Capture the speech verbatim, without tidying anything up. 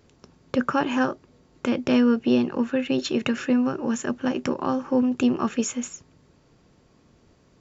The Court held that there would be an overreach if the framework was applied to all Home Team officers